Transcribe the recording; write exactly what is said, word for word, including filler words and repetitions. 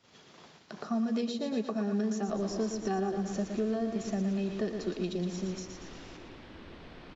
Accommodation requirements are also spelled out in circular disseminated to agencies.